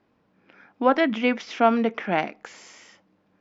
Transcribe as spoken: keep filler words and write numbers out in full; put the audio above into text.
water drips from the cracks